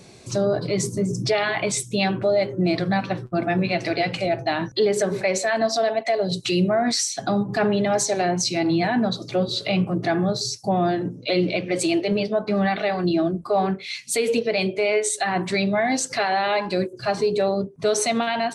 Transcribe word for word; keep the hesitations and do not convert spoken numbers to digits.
Esto, esto ya es tiempo de tener una reforma migratoria que de verdad les ofrezca no solamente a los Dreamers un camino hacia la ciudadanía. Nosotros encontramos con el, el presidente mismo, tuvo una reunión con seis diferentes uh, Dreamers cada yo, casi yo dos semanas